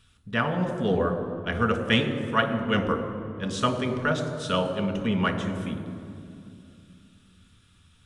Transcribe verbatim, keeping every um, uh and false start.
Down on the floor, I heard a faint, frightened whimper, and something pressed itself in between my two feet.